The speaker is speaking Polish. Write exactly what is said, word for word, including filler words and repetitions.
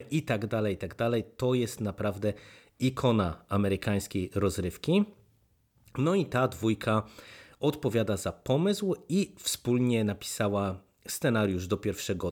i tak dalej, i tak dalej. To jest naprawdę ikona amerykańskiej rozrywki. No i ta dwójka odpowiada za pomysł i wspólnie napisała scenariusz do pierwszego